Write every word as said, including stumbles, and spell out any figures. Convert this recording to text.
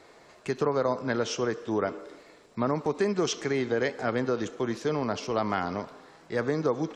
che troverò nella sua lettura. Ma non potendo scrivere, avendo a disposizione una sola mano e avendo avuto